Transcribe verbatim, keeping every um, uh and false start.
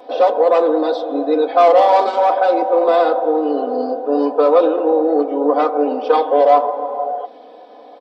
شطر المسجد الحرام وحيثما كنتم فولوا وجوهكم شطره